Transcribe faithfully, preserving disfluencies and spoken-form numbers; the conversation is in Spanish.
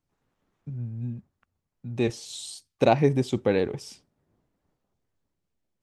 mm, de s- trajes de superhéroes.